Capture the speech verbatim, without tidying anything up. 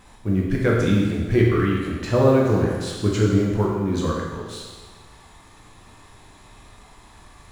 When you pick up the ink and paper, you can tell at a glance which are the important news articles.